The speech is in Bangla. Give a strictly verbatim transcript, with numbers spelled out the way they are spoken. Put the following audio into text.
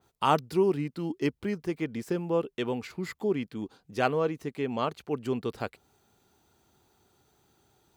আর্দ্র ঋতু এপ্রিল থেকে ডিসেম্বর এবং শুষ্ক ঋতু জানুয়ারী থেকে মার্চ পর্যন্ত থাকে।